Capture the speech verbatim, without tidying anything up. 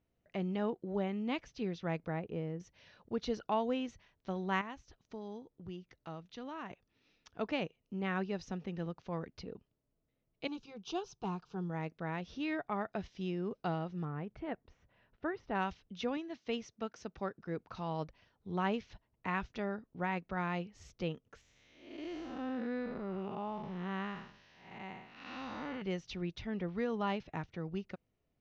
and note when next year's RAGBRAI is, which is always the last full week of July. Okay, now you have something to look forward to. And if you're just back from RAGBRAI, here are a few of my tips. First off, join the Facebook support group called Life After RAGBRAI Stinks. It is to return to real life after a week of